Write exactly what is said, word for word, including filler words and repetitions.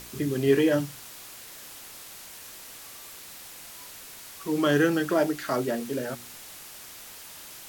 พี่วันนี้เรื่องรู้ไหมเรื่องนั้นกลายเป็นข่าวใหญ่ไปแล้ว